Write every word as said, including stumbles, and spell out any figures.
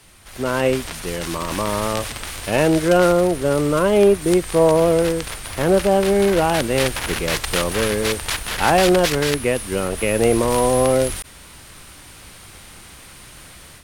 night, dear mama, and drunk the night before, and if ever I live to get sober, I'll never get drunk anymore.